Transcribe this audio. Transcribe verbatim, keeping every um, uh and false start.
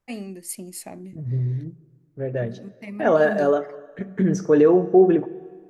ainda, assim, sabe? Uhum, verdade. Um tema Ela, lindo. ela escolheu um público.